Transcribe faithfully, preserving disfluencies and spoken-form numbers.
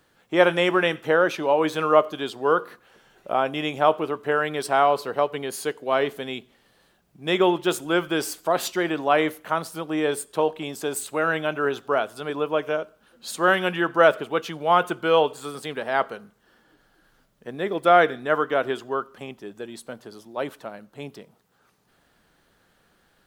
He had a neighbor named Parrish who always interrupted his work, uh, needing help with repairing his house or helping his sick wife, and he Nagel just lived this frustrated life, constantly, as Tolkien says, swearing under his breath. Does anybody live like that? Swearing under your breath, because what you want to build just doesn't seem to happen. And Nagel died and never got his work painted that he spent his lifetime painting.